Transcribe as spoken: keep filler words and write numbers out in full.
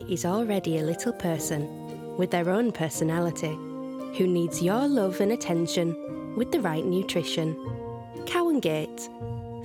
is already a little person with their own personality who needs your love and attention with the right nutrition. Cow and Gate,